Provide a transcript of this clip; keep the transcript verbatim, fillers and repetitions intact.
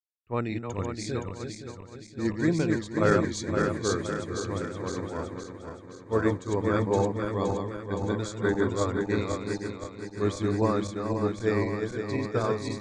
twenty twenty-six. The agreement expires December first, twenty twenty-one. According to a memo from administrators on Gaines, Mercy One will pay fifty thousand